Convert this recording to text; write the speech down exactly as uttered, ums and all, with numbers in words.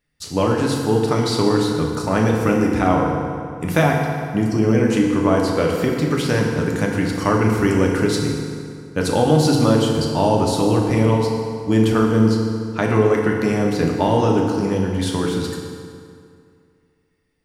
largest full-time source of climate-friendly power. In fact, nuclear energy provides about fifty percent of the country's carbon-free electricity. That's almost as much as all the solar panels, wind turbines, hydroelectric dams, and all other clean energy sources